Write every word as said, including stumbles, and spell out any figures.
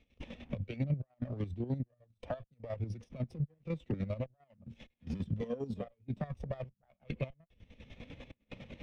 of being an environment where he's doing drugs, talking about his extensive drug history in that environment. This goes, uh, he talks about, about